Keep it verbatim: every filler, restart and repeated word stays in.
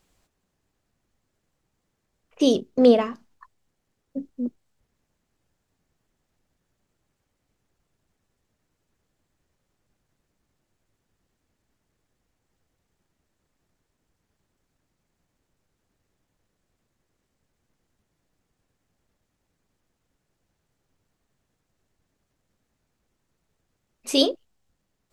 Sí, mira. Sí.